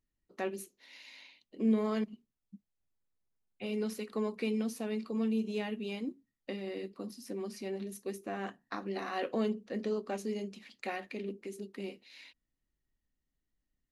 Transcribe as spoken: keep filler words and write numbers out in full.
Tal vez no, eh, no sé, como que no saben cómo lidiar bien eh, con sus emociones, les cuesta hablar o en, en todo caso identificar qué, es lo- qué es lo que